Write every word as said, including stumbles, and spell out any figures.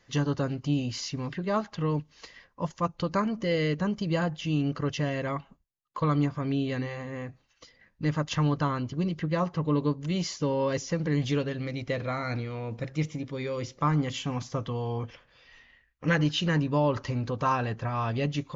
viaggiato tantissimo, più che altro ho fatto tante- tanti viaggi in crociera con la mia famiglia, ne, ne facciamo tanti, quindi più che altro quello che ho visto è sempre il giro del Mediterraneo. Per dirti, tipo, io in Spagna ci sono stato una decina di volte in totale tra viaggi